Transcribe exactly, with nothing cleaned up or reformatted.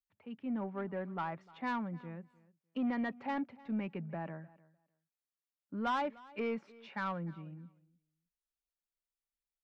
taking over their life's challenges in an attempt to make it better. Life is challenging.